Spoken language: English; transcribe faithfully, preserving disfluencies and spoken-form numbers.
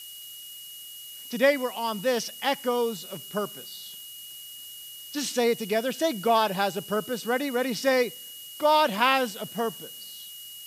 Today we're on this, echoes of purpose. Just say it together. Say, God has a purpose. Ready? Ready? Say, God has a purpose.